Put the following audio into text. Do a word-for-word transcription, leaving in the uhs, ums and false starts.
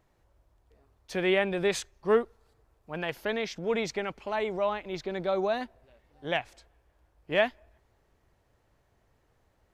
to the end of this group. When they're finished, Woody's going to play right and he's going to go where? Left. Left. Yeah?